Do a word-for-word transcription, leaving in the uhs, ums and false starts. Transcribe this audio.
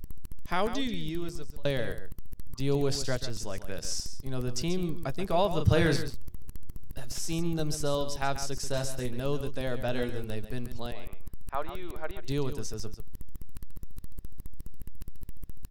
How do you as a player deal with stretches like this? You know, the team, I think all of the players have seen themselves have success. They know that they are better than they've been playing. How do you how do you deal with this as a